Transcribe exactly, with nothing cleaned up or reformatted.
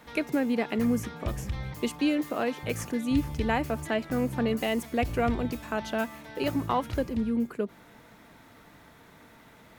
gibt's mal wieder eine Musikbox. Wir spielen für euch exklusiv die Live-Aufzeichnungen von den Bands Black Drum und Departure bei ihrem Auftritt im Jugendclub